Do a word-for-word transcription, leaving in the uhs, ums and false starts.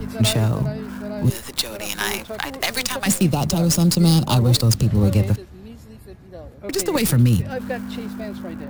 show with Jody, and I, I every time I see that type of sentiment, I wish those people would get the just away from me. I've got Chase fans right there.